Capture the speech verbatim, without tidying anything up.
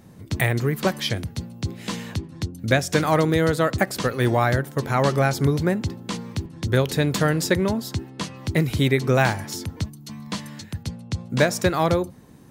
and reflection. Best in Auto mirrors are expertly wired for power glass movement, built-in turn signals, and heated glass. Best in Auto